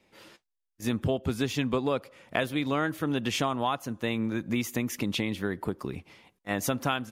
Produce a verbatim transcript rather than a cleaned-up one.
He's in pole position. But look, as we learned from the Deshaun Watson thing, th- these things can change very quickly. And sometimes